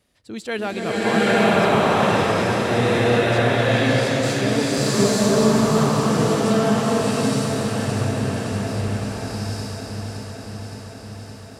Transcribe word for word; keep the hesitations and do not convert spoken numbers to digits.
So we started talking about